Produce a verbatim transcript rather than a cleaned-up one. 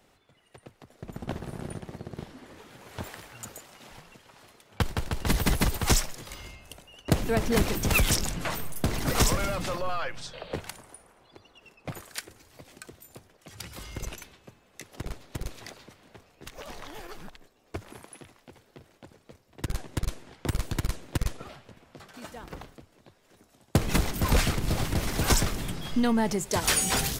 Threat located. Running out of lives. He's down. Nomad is down.